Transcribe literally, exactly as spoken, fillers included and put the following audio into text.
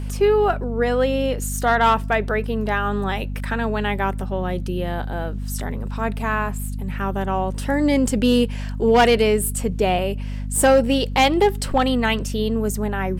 to really start off by breaking down like kind of when I got the whole idea of starting a podcast and how that all turned into be what it is today. So the end of twenty nineteen was when I